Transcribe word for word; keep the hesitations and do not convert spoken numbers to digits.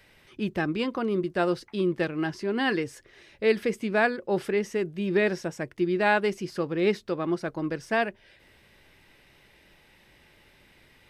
y también con invitados internacionales. El festival ofrece diversas actividades y sobre esto vamos a conversar